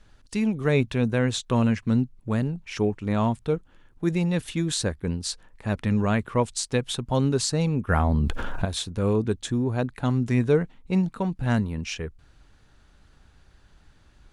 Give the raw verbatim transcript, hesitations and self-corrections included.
Still greater their astonishment when, shortly after, within a few seconds, Captain Ryecroft steps upon the same ground, as though the two had come thither in companionship.